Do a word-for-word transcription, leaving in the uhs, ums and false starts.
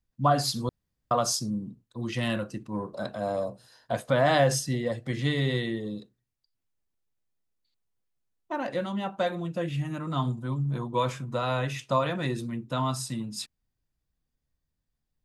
Mas se você fala assim, o gênero tipo é, é, F P S, R P G. Cara, eu não me apego muito a gênero, não, viu? Eu gosto da história mesmo. Então, assim,